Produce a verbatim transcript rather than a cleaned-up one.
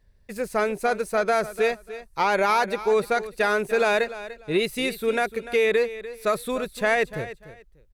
संसद सदस्य आ राजकोषक चांसलर ऋषि सुनक केर ससुर छथि।